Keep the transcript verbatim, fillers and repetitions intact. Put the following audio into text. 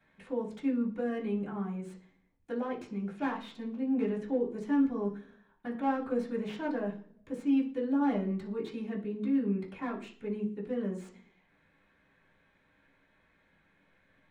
forth two burning eyes. The lightning flashed and lingered athwart the temple, and Glaucus with a shudder perceived the lion to which he had been doomed couched beneath the pillars.